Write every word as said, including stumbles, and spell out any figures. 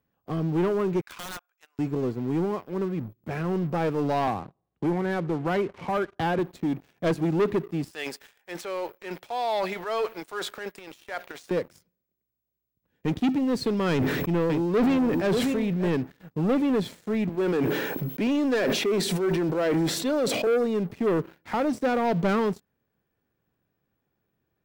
Um, we don't want to get caught up in legalism. We want, want to be bound by the law. We want to have the right heart attitude as we look at these things. And so in Paul, he wrote in First Corinthians chapter six, and keeping this in mind, you know, living as freed men, living as freed women, being that chaste virgin bride who still is holy and pure, how does that all balance?